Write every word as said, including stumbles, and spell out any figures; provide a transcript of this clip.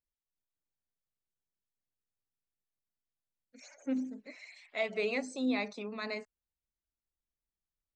É bem assim, aqui o manezinho